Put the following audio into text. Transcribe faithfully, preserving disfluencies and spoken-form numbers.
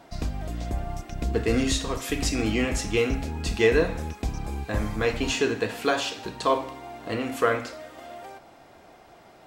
But then you start fixing the units again together and making sure that they flush at the top and in front.